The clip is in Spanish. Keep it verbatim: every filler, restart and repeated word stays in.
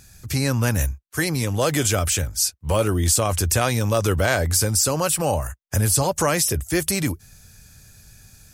European linen, premium luggage options, buttery soft Italian leather bags, and so much more. And it's all priced at fifty to